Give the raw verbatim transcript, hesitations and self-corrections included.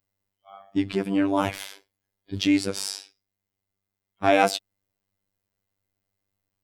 You've given your life to Jesus. I ask you